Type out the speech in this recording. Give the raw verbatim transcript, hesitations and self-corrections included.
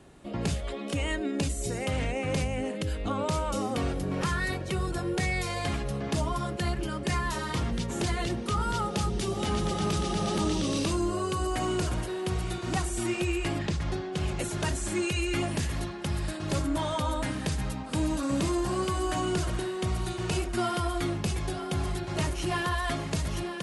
que mi ser, oh, ayúdame a poder lograr ser como tú. Y así esparcir tu amor uh, y contagiar